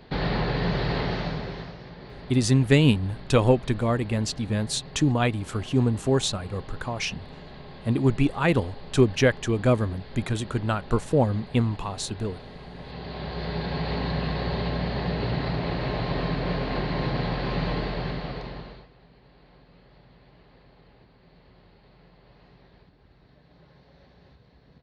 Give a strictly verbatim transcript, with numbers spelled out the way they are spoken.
It is in vain to hope to guard against events too mighty for human foresight or precaution, and it would be idle to object to a government because it could not perform impossibility.